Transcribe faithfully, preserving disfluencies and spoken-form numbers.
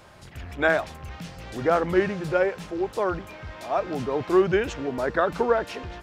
Now, we got a meeting today at four thirty. All right, we'll go through this, we'll make our corrections.